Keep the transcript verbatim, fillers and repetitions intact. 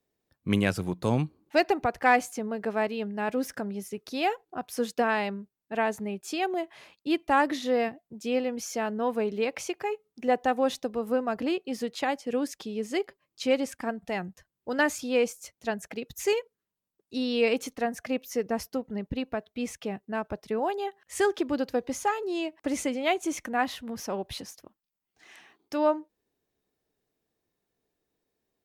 Меня зовут Том. В этом подкасте мы говорим на русском языке, обсуждаем разные темы и также делимся новой лексикой для того, чтобы вы могли изучать русский язык через контент. У нас есть транскрипции, и эти транскрипции доступны при подписке на Патреоне. Ссылки будут в описании. Присоединяйтесь к нашему сообществу. Том,